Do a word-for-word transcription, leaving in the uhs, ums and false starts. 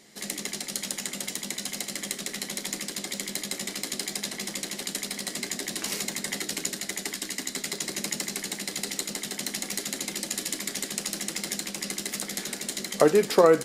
I did try